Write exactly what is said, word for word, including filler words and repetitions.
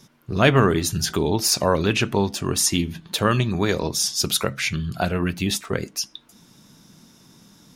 Libraries and schools are eligible to receive Turning Wheels subscription at a reduced rate.